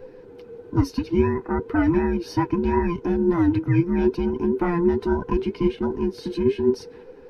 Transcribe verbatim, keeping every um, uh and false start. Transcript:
Listed here are primary, secondary, and non-degree granting environmental educational institutions